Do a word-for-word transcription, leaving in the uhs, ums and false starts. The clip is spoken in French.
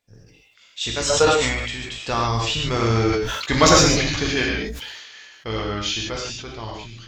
Je sais pas si toi, tu, tu, tu as un film. euh, Parce que moi, ça, c'est mon film préféré. Euh, je sais pas si toi, t'as un film